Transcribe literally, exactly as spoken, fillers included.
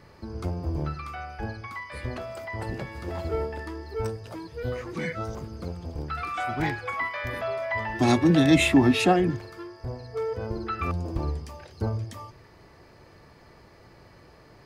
سويت ما قلنا ايش هو الشاين؟